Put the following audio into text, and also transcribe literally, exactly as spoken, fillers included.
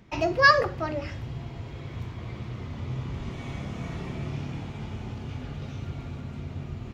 அது வாங்க போலாம்.